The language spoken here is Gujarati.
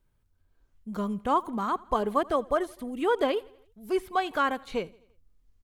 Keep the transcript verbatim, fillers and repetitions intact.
ગંગટોકમાં પર્વતો પર સૂર્યોદય વિસ્મયકારક છે.